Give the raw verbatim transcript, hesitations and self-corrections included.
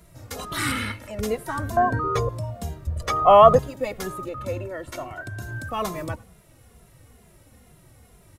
In this envelope, all the key papers to get Katie her star. Follow me. I'm about